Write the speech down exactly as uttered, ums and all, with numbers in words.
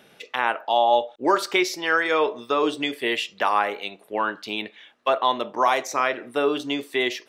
at all. Worst case scenario, those new fish die in quarantine. But on the bright side, those new fish